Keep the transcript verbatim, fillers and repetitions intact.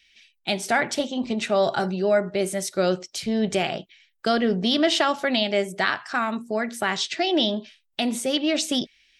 and start taking control of your business growth today. Go to themichellefernandez.com forward slash training and save your seat.